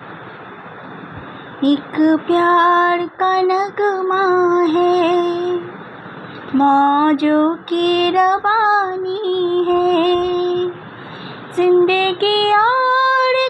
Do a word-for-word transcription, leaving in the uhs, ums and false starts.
एक प्यार का नगमा है, मौजों की रवानी है, जिंदगी और